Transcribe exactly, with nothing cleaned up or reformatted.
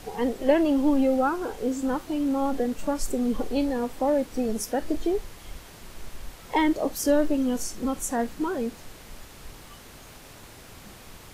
And learning who you are is nothing more than trusting your inner authority and strategy and observing your not self-mind.